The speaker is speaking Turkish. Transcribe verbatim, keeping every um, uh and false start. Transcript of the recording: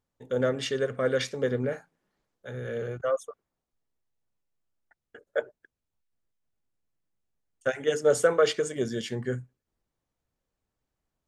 Önemli şeyleri paylaştın benimle. Ee, daha sonra sen gezmezsen başkası geziyor çünkü.